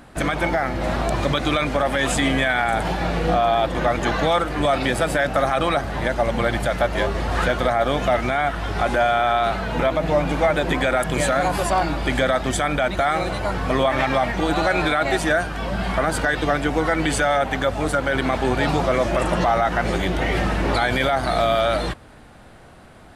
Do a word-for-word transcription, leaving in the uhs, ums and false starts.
Macam-macam Kang, kebetulan profesinya uh, tukang cukur luar biasa, saya terharu lah ya kalau boleh dicatat ya. Saya terharu karena ada berapa tukang cukur, ada tiga ratusan, tiga ratusan datang meluangkan waktu, itu kan gratis ya. Karena sekali tukang cukur kan bisa tiga puluh sampai lima puluh ribu kalau per kepala kan begitu. Nah inilah uh,